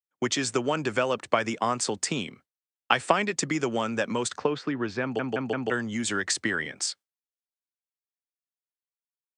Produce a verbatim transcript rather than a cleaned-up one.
which is the one developed by the Onsel team. I find it to be the one that most closely resembles modern user experience.